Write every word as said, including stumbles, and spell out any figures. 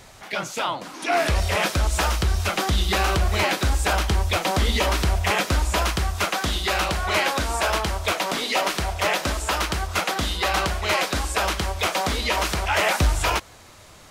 Canção é dançar, campeão é dançar, campeão é dançar, campeão é dançar, campeão é dançar, campeão é dançar, campeão é dançar.